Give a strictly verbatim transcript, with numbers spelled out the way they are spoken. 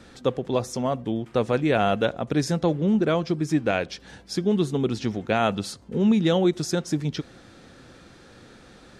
da população adulta avaliada apresenta algum grau de obesidade. Segundo os números divulgados, um milhão oitocentos e vinte